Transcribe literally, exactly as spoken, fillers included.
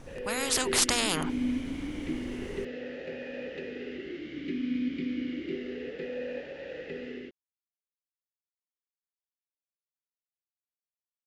Where is Oak staying?